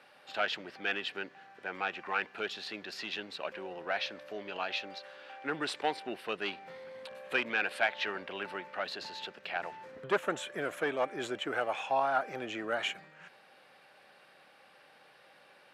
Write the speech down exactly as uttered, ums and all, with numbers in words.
Consultation with management of our major grain purchasing decisions. I do all the ration formulations, and I'm responsible for the feed manufacture and delivery processes to the cattle. The difference in a feedlot is that you have a higher energy ration.